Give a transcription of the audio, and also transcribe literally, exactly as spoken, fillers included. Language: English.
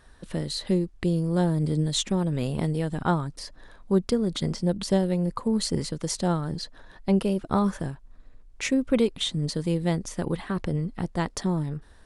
who, being learned in astronomy and the other arts, were diligent in observing the courses of the stars, and gave Arthur true predictions of the events that would happen at that time.